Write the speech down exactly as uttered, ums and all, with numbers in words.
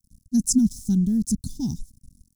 That's not thunder, it's a cough.